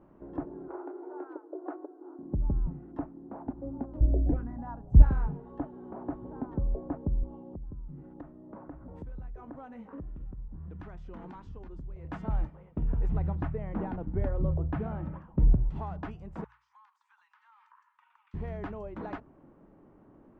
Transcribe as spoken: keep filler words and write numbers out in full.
Running out of time. Feel like I'm running. The pressure on my shoulders weigh a ton. It's like I'm staring down the barrel of a gun. Heart beating to the drums, feeling numb. Paranoid like